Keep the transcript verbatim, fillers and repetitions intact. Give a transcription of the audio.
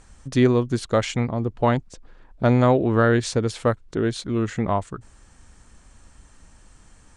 deal of discussion on the point, and no very satisfactory solution offered.